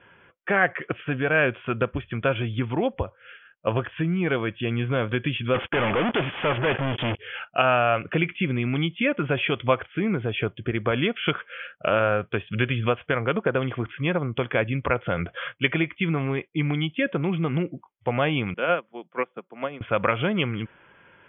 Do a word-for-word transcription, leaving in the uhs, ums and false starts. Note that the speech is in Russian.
как собираются, допустим, даже Европа вакцинировать, я не знаю, в две тысячи двадцать первом году, то есть создать некий а, коллективный иммунитет за счет вакцины, за счет переболевших, а, то есть в две тысячи двадцать первом году, когда у них вакцинировано только один процент. Для коллективного иммунитета нужно, ну, по моим, да, просто по моим соображениям,